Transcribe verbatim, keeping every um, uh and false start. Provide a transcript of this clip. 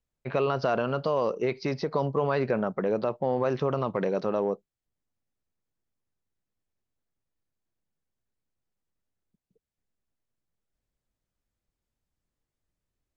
निकलना चाह रहे हो ना, तो एक चीज से कॉम्प्रोमाइज करना पड़ेगा, तो आपको मोबाइल छोड़ना पड़ेगा थोड़ा बहुत।